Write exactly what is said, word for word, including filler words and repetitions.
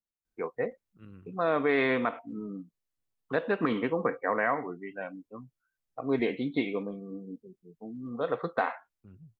kiểu thế. Ừ. Nhưng mà về mặt đất nước mình thì cũng phải khéo léo, bởi vì là mình cũng trong cái địa chính trị của mình thì, thì cũng rất là phức tạp. Ừ.